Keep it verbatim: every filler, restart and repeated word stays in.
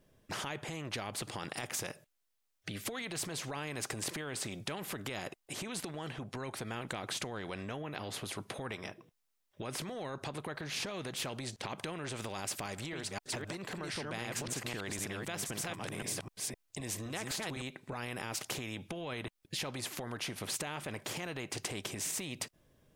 high-paying jobs upon exit. Before you dismiss Ryan as conspiracy, don't forget, he was the one who broke the Mount Gox story when no one else was reporting it. What's more, public records show that Shelby's top donors over the last five years have been commercial banks and securities and investment companies. In his next tweet, Ryan asked Katie Boyd, Shelby's former chief of staff and a candidate to take his seat,